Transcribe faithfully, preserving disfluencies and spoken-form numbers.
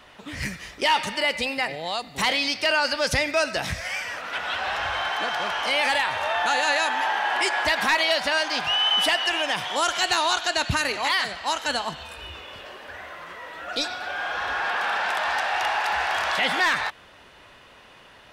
Ya qudratingdan parilikka rozi bo'lsang bo'ldi. Ey qara. Ya ya ya. Bitta pari bo'lsa bo'ldi. Ushab tur buni. Orqada, orqada pari, orqada. Chashma.